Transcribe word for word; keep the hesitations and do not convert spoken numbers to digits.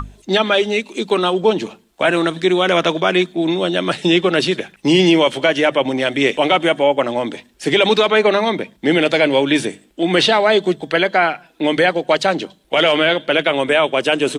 nyama yenye iko na ugonjwa? Kwani unafikiri wale watakubali kununua nyama yenye iko na shida? Nyinyi wafugaji hapa mniambie, wangapi hapa wako na ng'ombe? Si kila mtu hapa iko na ng'ombe? Mimi nataka niwaulize, umeshawahi kupeleka ng'ombe yako kwa chanjo? Wale wamepeleka ng'ombe yao kwa chanjo